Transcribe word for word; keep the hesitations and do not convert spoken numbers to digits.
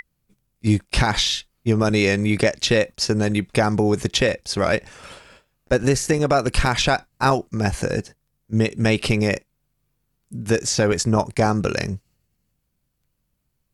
you cash your money in, you get chips, and then you gamble with the chips, right? But this thing about the cash out method, making it that so it's not gambling,